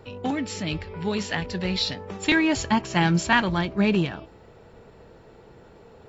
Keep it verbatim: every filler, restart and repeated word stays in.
OrdSync voice activation, Sirius X M satellite radio,